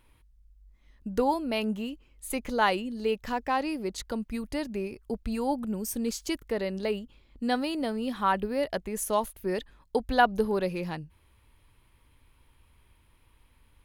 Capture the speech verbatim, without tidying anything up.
ਦੋ ਮਹਿੰਗੀ ਸਿਖਲਾਈ ਲੇਖਾਕਾਰੀ ਵਿੱਚ ਕੰਪਿਊਟਰ ਦੇ ਉਪਯੋਗ ਨੂੰ ਸੁਨਿਸ਼ਚਿਤ ਕਰਨ ਲਈ ਨਵੇਂ ਨਵੇਂ ਹਾਰਡਵੇਅਰ ਅਤੇ ਸਾਫਟਵੇਅਰ ਉਪਲਬਧ ਹੋ ਰਹੇ ਹਨ।